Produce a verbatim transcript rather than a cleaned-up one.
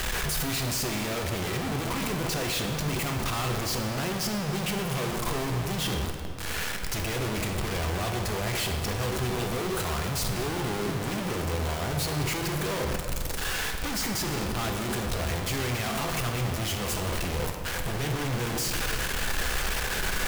It's Vision C E O here with a quick invitation to become part of this amazing Beacon of Hope called Vision. Together we can put our love into action to help people of all kinds build or rebuild their lives on the truth of God. Please consider the part you can play during our upcoming Vision of Hope deal, remembering that